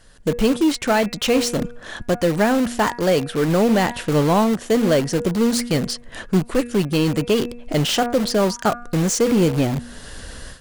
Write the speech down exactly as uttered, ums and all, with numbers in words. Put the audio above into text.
The Pinkies tried to chase them, but their round fat legs were no match for the long thin legs of the Blueskins, who quickly gained the gate and shut themselves up in the city again.